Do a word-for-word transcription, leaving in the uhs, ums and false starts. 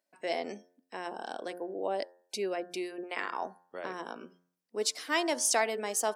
happen. Uh, like, what do I do now? Right. Um, which kind of started my self